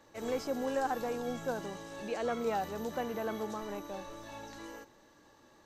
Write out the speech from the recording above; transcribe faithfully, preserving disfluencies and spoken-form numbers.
Malaysia mula hargai ungka tu di alam liar dan bukan di dalam rumah mereka.